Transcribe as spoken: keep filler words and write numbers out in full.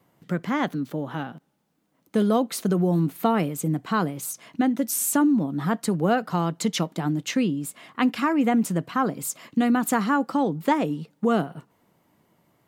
prepare them for her. The logs for the warm fires in the palace meant that someone had to work hard to chop down the trees and carry them to the palace, no matter how cold they were.